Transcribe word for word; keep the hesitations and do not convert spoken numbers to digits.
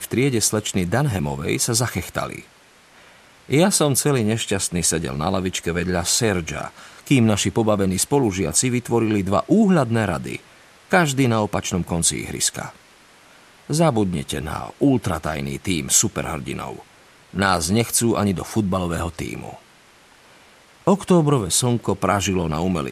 v triede slečny Dunhamovej sa zachechtali. Ja som celý nešťastný sedel na lavičke vedľa Sergea, kým naši pobavení spolužiaci vytvorili dva úhľadné rady, každý na opačnom konci ihriska. Zabudnite na ultratajný tím superhrdinov. Nás nechcú ani do futbalového tímu. Októbrové slnko pražilo na umelý